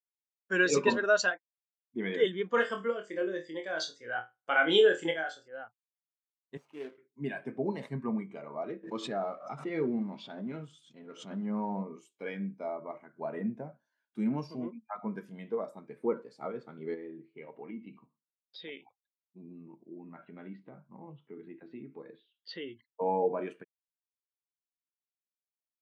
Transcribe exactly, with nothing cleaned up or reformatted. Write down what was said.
Pero sí que es verdad, o sea, dime, dime. El bien, por ejemplo, al final lo define cada sociedad. Para mí lo define cada sociedad. Es que, mira, te pongo un ejemplo muy claro, ¿vale? O sea, hace unos años, en los años treinta barra cuarenta, tuvimos uh-huh. un acontecimiento bastante fuerte, ¿sabes? A nivel geopolítico. Sí. Un, un nacionalista, ¿no? Creo que se dice así, pues. Sí. O varios